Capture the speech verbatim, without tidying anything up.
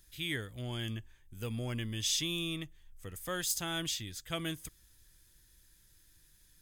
here on The Morning Machine. For the first time, she is coming through.